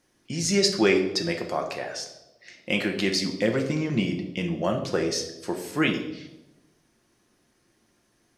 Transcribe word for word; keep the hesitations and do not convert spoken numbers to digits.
Easiest way to make a podcast. Anchor gives you everything you need in one place for free.